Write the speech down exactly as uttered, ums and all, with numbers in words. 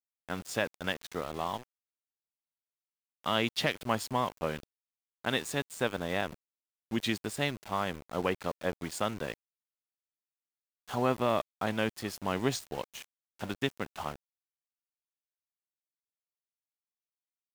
and set an extra alarm. I checked my smartphone, and it said seven a m, which is the same time I wake up every Sunday. However, I noticed my wristwatch had a different time.